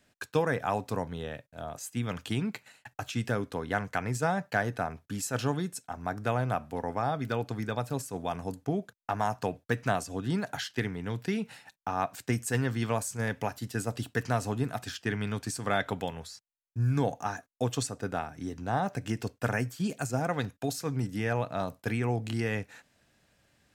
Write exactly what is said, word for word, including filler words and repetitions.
ktorej autorom je Stephen King a čítajú to Jan Kaniza, Kajetán Písařovic a Magdalena Borová. Vydalo to vydavateľstvo One Hot Book a má to pätnásť hodín a štyri minúty a v tej cene vy vlastne platíte za tých pätnásť hodín a tie štyri minúty sú vraj ako bonus. No a o čo sa teda jedná, tak je to tretí a zároveň posledný diel uh, trilógie